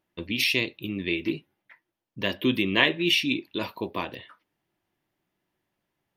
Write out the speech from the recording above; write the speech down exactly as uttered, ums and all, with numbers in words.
višje in vedi, da tudi najvišji lahko pade.